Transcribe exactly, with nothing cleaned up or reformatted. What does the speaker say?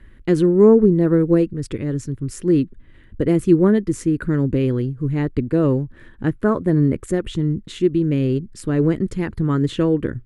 As a rule, we never wake Mister Edison from sleep, but as he wanted to see Colonel Bailey, who had to go, I felt that an exception should be made, so I went and tapped him on the shoulder.